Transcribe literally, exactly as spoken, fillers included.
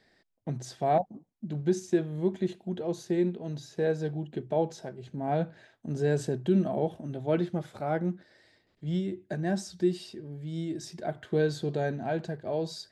Und zwar, du bist sehr wirklich gut aussehend und sehr, sehr gut gebaut, sag ich mal. Und sehr, sehr dünn auch. Und da wollte ich mal fragen, wie ernährst du dich? Wie sieht aktuell so dein Alltag aus?